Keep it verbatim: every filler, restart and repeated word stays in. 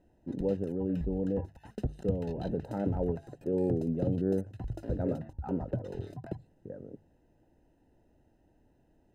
wasn't really doing it. So at the time, I was still younger. Like I'm not, I'm not that old. Yeah, man.